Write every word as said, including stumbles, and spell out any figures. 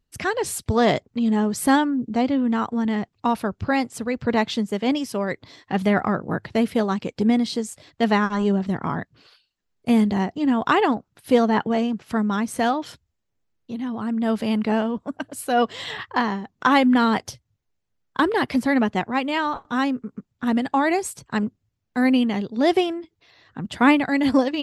it's kind of split. You know, some, they do not want to offer prints, reproductions of any sort of their artwork. They feel like it diminishes the value of their art. And, uh, you know, I don't feel that way for myself. You know, I'm no Van Gogh. so uh, I'm not, I'm not concerned about that. Right now, I'm, I'm an artist. I'm earning a living. I'm trying to earn a living